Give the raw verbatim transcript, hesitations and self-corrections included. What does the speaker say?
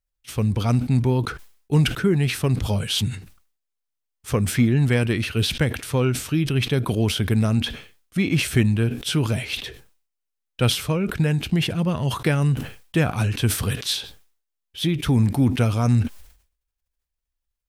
von Brandenburg und König von Preußen. Von vielen werde ich respektvoll Friedrich der Große genannt, wie ich finde, zu Recht. Das Volk nennt mich aber auch gern der alte Fritz. Sie tun gut daran,